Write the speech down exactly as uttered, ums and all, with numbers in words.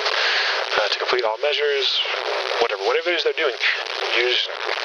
uh, to complete all measures, whatever, whatever it is they're doing, use